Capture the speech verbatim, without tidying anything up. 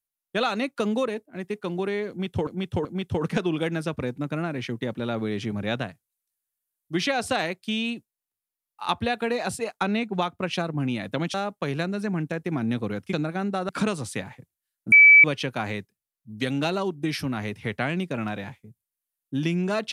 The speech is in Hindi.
याला अनेक कंगोरे आहेत आणि ते कंगोरे मी थोड मी थोड मी थोडक्यात उलगडण्याचा प्रयत्न करणार आहे. शेवटी आपल्याला वेळेची मर्यादा आहे. विषय असा आहे की आपल्याकडे असे अनेक वाक्प्रचार म्हणी आहेत. त्यामुळे पहिल्यांदा जे म्हणतायत ते मान्य करूयात की चंद्रकांत दादा खरंच असे आहेत, वाचक आहेत, व्यंगाला उद्देशून आहेत, हेटाळणी करणारे आहेत, लिंगाच्या